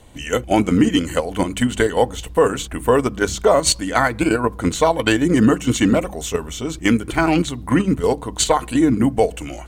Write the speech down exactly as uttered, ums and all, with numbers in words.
on the meeting held on Tuesday, August first, to further discuss the idea of consolidating emergency medical services in the towns of Greenville, Coxsackie, and New Baltimore.